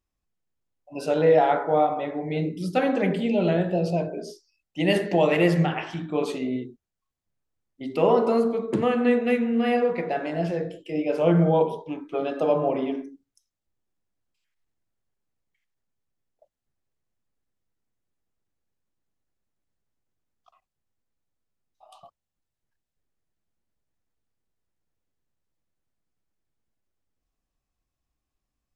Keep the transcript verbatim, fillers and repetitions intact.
Cuando sale Aqua, Megumin, pues está bien tranquilo, la neta, o sea, pues tienes poderes mágicos y, y todo, entonces pues no, no, hay, no hay- no hay algo que también hace que, que digas, ay, me voy a- el planeta va a morir.